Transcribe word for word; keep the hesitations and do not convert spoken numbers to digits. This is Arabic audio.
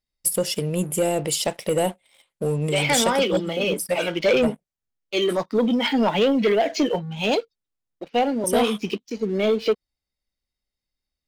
السوشيال ميديا بالشكل ده، ومش إحنا نوعّي بالشكل الأمهات، أنا الصحّي بيتهيأ لي ده. اللي مطلوب إن إحنا نوعّيهم دلوقتي الأمهات، وفعلًا والله صح. أنتِ جبتِ في دماغي فك